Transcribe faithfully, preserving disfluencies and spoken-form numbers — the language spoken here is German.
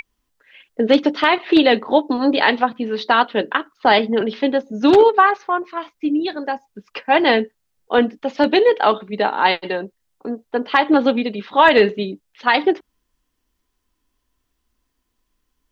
Dann sehe ich total viele Gruppen, die einfach diese Statuen abzeichnen und ich finde das sowas von faszinierend, dass sie das können und das verbindet auch wieder einen und dann teilt man so wieder die Freude. Sie zeichnet